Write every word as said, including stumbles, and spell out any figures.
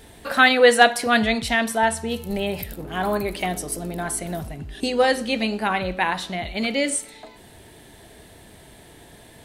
Kanye was up to on Drink Champs last week. I don't want to get canceled, so let me not say nothing. He was giving Kanye passionate, and it is